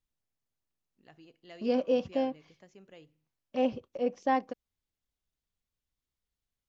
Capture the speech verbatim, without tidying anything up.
La, la Y vieja es, es que confiable, que está siempre ahí. es exacto.